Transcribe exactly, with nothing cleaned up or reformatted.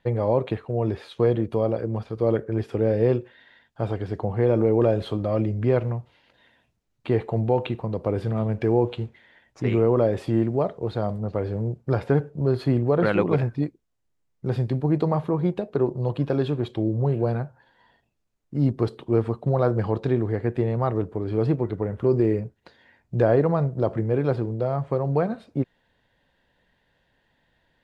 Vengador, que es como el suero y toda la, muestra toda la, la historia de él, hasta que se congela, luego la del Soldado del Invierno, que es con Bucky, cuando aparece nuevamente Bucky, y Sí, luego la de Civil War, o sea, me parecieron, las tres, eh, Civil War una estuvo, la locura. sentí, la sentí un poquito más flojita, pero no quita el hecho que estuvo muy buena, y pues tu- fue como la mejor trilogía que tiene Marvel, por decirlo así, porque por ejemplo de, de Iron Man, la primera y la segunda fueron buenas, y